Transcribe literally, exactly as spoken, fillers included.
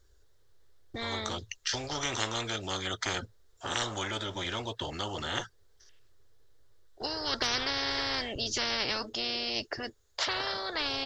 아, 음, 그러니까 중국인 관광객 막 이렇게 막 몰려들고 이런 것도 없나 보네. 오, 나는 이제 여기 그 타운에